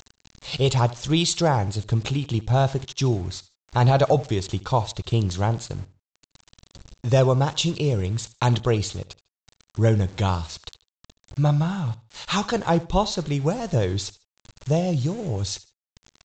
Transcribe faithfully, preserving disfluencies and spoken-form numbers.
It had three strands of completely perfect jewels and had obviously cost a king's ransom. There were matching earrings and bracelet. Rona gasped. "Mama, how can I possibly wear those? They're yours."